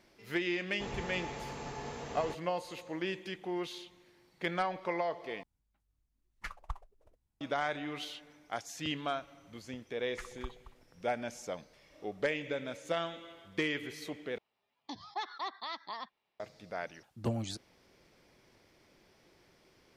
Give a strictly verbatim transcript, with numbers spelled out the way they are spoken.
veementemente aos nossos políticos que não coloquem partidários acima dos interesses da nação. O bem da nação deve superar o partidário. Dom José